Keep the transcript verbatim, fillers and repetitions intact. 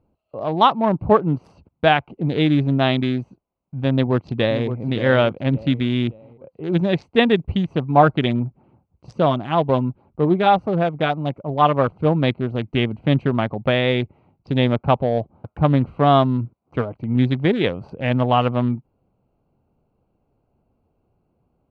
a lot more importance back in the eighties and nineties than they were today, were in today, the era of M T V. It was an extended piece of marketing to sell an album, but we also have gotten like a lot of our filmmakers like David Fincher, Michael Bay, to name a couple, coming from directing music videos, and a lot of them